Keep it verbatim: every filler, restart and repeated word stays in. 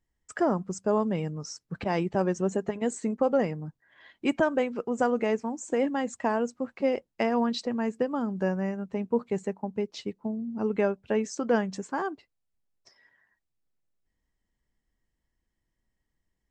campos, pelo menos, porque aí talvez você tenha sim problema. E também os aluguéis vão ser mais caros porque é onde tem mais demanda, né? Não tem por que você competir com aluguel para estudante, sabe?